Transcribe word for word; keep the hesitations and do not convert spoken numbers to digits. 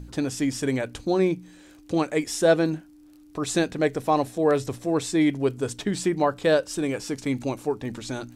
Tennessee sitting at twenty point eight seven percent to make the Final Four as the four seed, with the two seed Marquette sitting at sixteen point one four percent.